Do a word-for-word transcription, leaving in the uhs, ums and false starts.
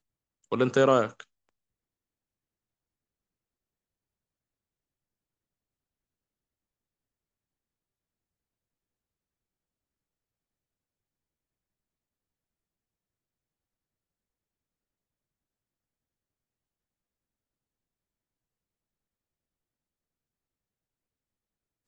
ولا انت ايه رايك؟